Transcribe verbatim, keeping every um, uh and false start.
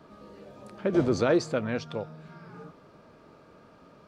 Hajde da zaista nešto